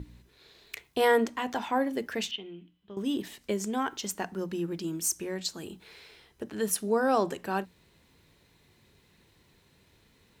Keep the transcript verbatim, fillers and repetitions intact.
And at the heart of the Christian belief is not just that we'll be redeemed spiritually, but that this world that God